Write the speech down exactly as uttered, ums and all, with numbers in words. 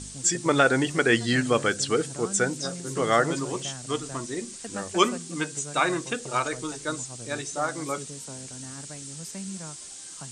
sieht man leider nicht mehr. Der Yield war bei zwölf Prozent. Überragend. Wenn du rutscht, wird es man sehen. Ja. Und mit deinem Tipp, Radek, muss ich ganz ehrlich sagen, läuft